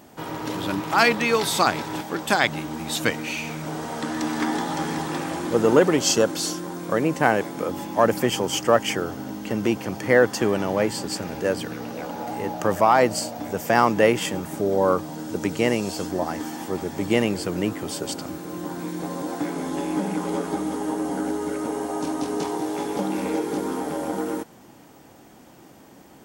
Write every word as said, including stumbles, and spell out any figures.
It was an ideal site for tagging these fish. Well, the Liberty ships, or any type of artificial structure, can be compared to an oasis in the desert. It provides the foundation for the beginnings of life, for the beginnings of an ecosystem.